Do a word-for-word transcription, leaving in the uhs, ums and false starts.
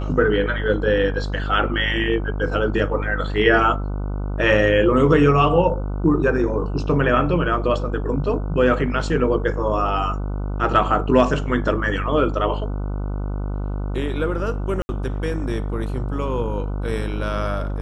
súper bien a nivel de despejarme, de empezar el día con energía. Eh, lo único que yo lo hago, ya te digo, justo me levanto, me levanto bastante pronto, voy al gimnasio y luego empiezo a, a trabajar. Tú lo haces como intermedio, ¿no? Del trabajo. Eh, la verdad, bueno, depende. Por ejemplo, eh, la...